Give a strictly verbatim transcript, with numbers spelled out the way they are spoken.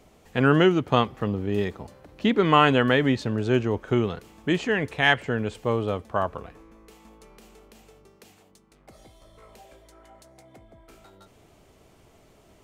and remove the pump from the vehicle. Keep in mind there may be some residual coolant. Be sure and capture and dispose of properly.